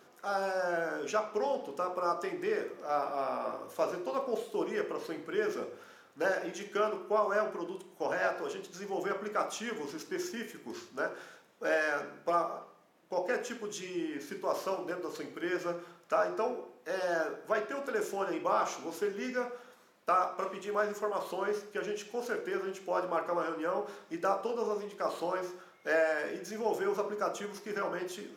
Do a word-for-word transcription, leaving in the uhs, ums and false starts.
é, já pronto, tá, para atender, a, a fazer toda a consultoria para a sua empresa, né, indicando qual é o produto correto, a gente desenvolver aplicativos específicos, né, é, para qualquer tipo de situação dentro da sua empresa, tá? Então, é, vai ter o telefone aí embaixo, você liga, tá, para pedir mais informações, que a gente, com certeza, a gente pode marcar uma reunião e dar todas as indicações é, e desenvolver os aplicativos que realmente